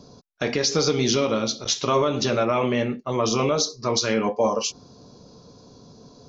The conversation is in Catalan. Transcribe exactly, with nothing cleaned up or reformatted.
Aquestes emissores es troben generalment en les zones dels aeroports.